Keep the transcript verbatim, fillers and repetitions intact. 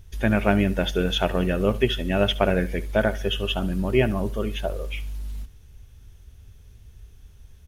Existen herramientas de desarrollador diseñadas para detectar accesos a memoria no autorizados.